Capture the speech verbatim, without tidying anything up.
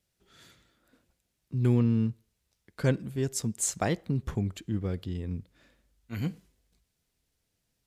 Nun könnten wir zum zweiten Punkt übergehen. Mhm.